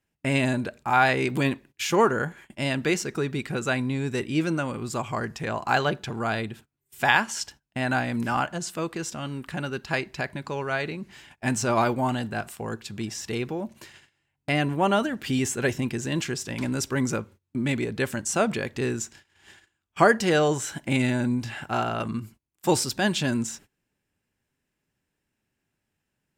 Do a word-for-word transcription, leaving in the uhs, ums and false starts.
And I went shorter, and basically because I knew that even though it was a hardtail, I like to ride fast, and I am not as focused on kind of the tight technical riding. And so I wanted that fork to be stable. And one other piece that I think is interesting, and this brings up maybe a different subject, is hardtails and um, full suspensions